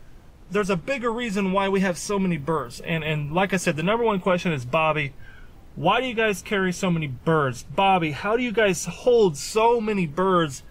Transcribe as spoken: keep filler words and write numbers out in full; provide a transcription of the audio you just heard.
there's a bigger reason why we have so many birds. And, and like I said, the number one question is, Bobby, why do you guys carry so many birds? Bobby, how do you guys hold so many birds